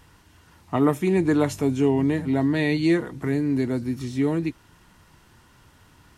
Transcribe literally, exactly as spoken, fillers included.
Alla fine della stagione la Meyer prende la decisione di